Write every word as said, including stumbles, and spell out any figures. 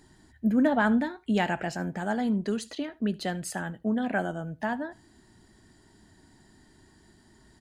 D'una banda, hi ha representada la indústria mitjançant una roda dentada